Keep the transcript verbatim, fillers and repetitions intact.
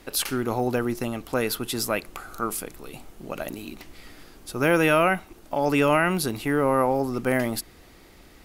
screw to hold everything in place, which is like perfectly what I need. So there they are, all the arms, and here are all the bearings.